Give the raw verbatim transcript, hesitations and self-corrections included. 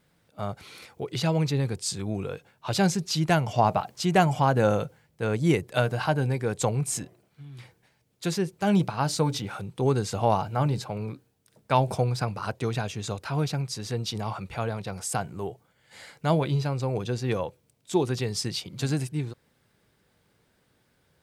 呃，我一下忘记那个植物了，好像是鸡蛋花吧，鸡蛋花的的叶呃的它的那个种子，嗯，就是当你把它收集很多的时候啊，然后你从高空上把它丢下去的时候，它会像直升机，然后很漂亮这样散落。然后我印象中我就是有做这件事情，就是例如说